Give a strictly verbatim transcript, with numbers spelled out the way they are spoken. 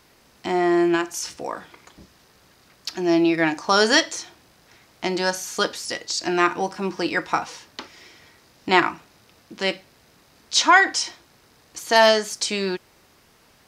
and that's four. And then you're going to close it and do a slip stitch, and that will complete your puff. Now, the chart says to